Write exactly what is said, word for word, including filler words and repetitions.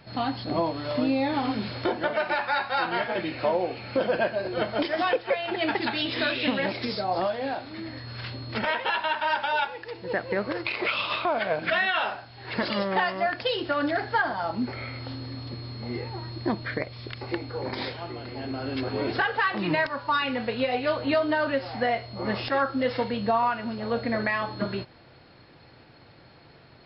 Constantly. Oh, really? Yeah. You're, you're going to be cold. You're not training him to be search and rescue dog. Oh, yeah. Does that feel good? Yeah. She's cutting her teeth on your thumb. Yeah. Oh, precious. Sometimes you never find them, but yeah, you'll you'll notice that the sharpness will be gone, and when you look in her mouth, there'll be